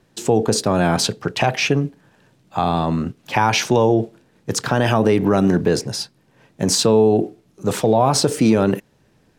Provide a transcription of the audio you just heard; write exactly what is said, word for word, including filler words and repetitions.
focused on asset protection, um, cash flow. It's kind of how they'd run their business. And so the philosophy on